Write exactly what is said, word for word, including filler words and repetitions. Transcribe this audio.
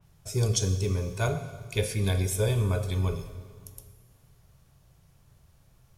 relación sentimental que finalizó en matrimonio.